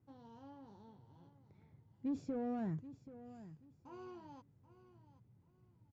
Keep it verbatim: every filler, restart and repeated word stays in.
Веселая. Веселая.